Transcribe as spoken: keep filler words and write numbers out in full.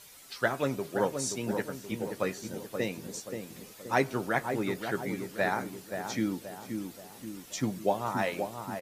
traveling the world, seeing different people, places, and things, I directly attribute that to to to why